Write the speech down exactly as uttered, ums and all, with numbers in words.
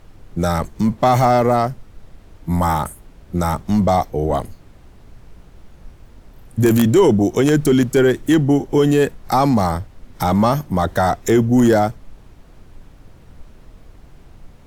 na mpaghara ma na mba ụwa. Davido bụ onye tolitere ịbụ onye ama ama maka egwu ya